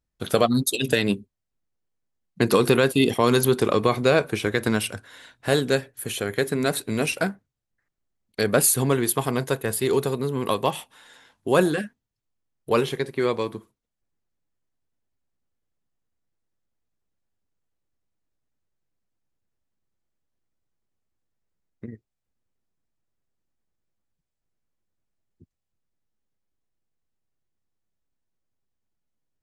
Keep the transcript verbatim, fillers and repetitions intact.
طبعا عندي سؤال تاني. انت قلت دلوقتي حوار نسبة الأرباح ده في الشركات الناشئة، هل ده في الشركات النفس الناشئة بس هم اللي بيسمحوا ان انت كسي او تاخد نسبة من الأرباح، ولا ولا الشركات الكبيرة برضه؟ مم.